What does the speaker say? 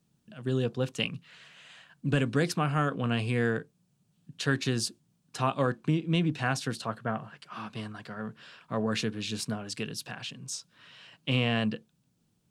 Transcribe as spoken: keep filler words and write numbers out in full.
really uplifting. But it breaks my heart when I hear churches talk, or maybe pastors talk about like, oh man, like our, our worship is just not as good as Passions. And